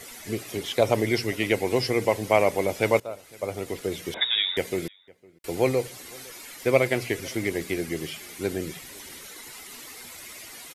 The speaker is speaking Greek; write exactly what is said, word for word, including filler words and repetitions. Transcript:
Φυσικά θα μιλήσουμε και για ποδόσφαιρο. Υπάρχουν πάρα πολλά θέματα. Παναθηναϊκός παίζει και γι' αυτό το Βόλο. Δεν παρακάνεις και Χριστούγεννα, κύριε Διονύση. Δεν μείνει.